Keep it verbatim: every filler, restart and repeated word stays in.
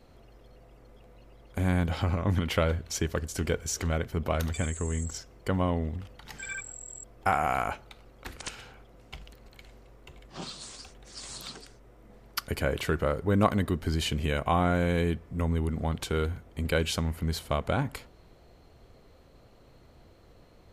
And uh, I'm going to try to see if I can still get this schematic for the biomechanical wings. Come on. Ah. Okay, Trooper. We're not in a good position here. I normally wouldn't want to engage someone from this far back.